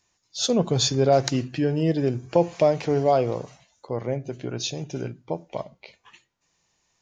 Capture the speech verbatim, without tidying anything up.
Sono considerati i pionieri del pop-punk revival, corrente più recente del pop-punk.